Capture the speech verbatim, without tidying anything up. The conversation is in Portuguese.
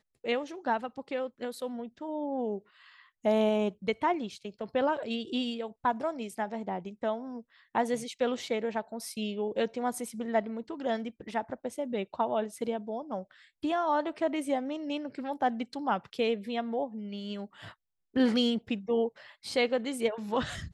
eu julgava porque eu, eu sou muito é, detalhista, então pela e, e eu padronizo, na verdade. Então, às vezes pelo cheiro eu já consigo, eu tenho uma sensibilidade muito grande já para perceber qual óleo seria bom ou não. Tinha óleo que eu dizia, menino, que vontade de tomar, porque vinha morninho, límpido. Chega, eu dizia, eu vou.